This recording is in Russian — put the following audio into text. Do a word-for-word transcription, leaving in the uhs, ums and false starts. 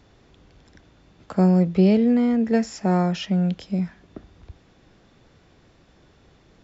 колыбельная для сашеньки